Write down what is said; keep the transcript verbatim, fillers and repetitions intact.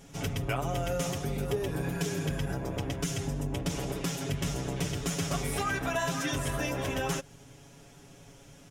I'll be there. I'm sorry, but I'm just thinking of